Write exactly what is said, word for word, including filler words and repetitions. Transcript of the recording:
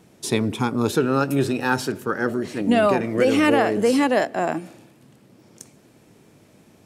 Same time, so they're not using acid for everything. No, getting rid they, of had a, they had a, a